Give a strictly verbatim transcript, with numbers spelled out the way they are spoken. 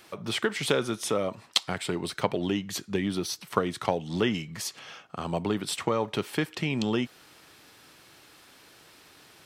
The scripture says it's, uh, actually it was a couple leagues. They use this phrase called leagues. Um, I believe it's twelve to fifteen leagues.